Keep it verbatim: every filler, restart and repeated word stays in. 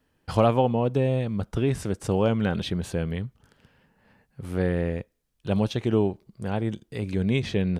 יכול לעבור מאוד uh, מטריס וצורם לאנשים מסוימים, ולמרות שכאילו נראה לי הגיוני